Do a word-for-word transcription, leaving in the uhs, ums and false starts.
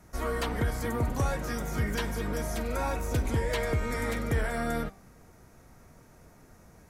В своем красивом платьице, где тебе семнадцать лет, нет.